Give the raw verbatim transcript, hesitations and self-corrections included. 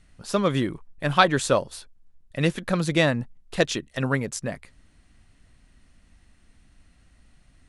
some of you, and hide yourselves, and if it comes again, catch it and wring its neck."